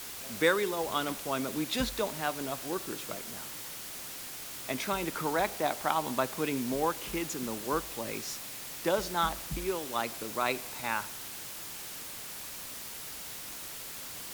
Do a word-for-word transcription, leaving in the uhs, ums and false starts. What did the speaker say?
very low unemployment. We just don't have enough workers right now. And trying to correct that problem by putting more kids in the workplace does not feel like the right path